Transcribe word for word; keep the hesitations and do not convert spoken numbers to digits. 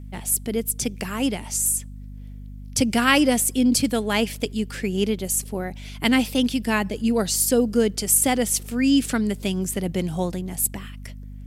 us, but it's to guide us, to guide us into the life that you created us for. And I thank you, God, that you are so good to set us free from the things that have been holding us back.